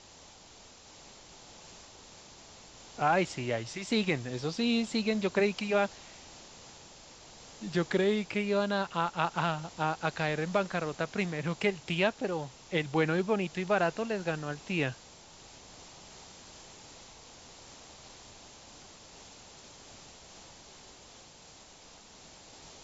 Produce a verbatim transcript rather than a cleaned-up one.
Ay, sí, ay, sí siguen, eso sí siguen. Yo creí que iba, yo creí que iban a, a, a, a, a a caer en bancarrota primero que el tía, pero el bueno y bonito y barato les ganó al tía.